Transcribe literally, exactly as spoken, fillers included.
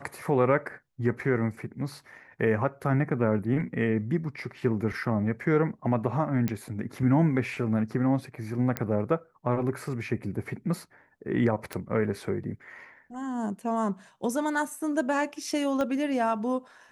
aktif olarak yapıyorum fitness. E, hatta ne kadar diyeyim, e, bir buçuk yıldır şu an yapıyorum ama daha öncesinde iki bin on beş yılından iki bin on sekiz yılına kadar da aralıksız bir şekilde fitness e, yaptım, öyle söyleyeyim. Ha, tamam. O zaman aslında belki şey olabilir ya, bu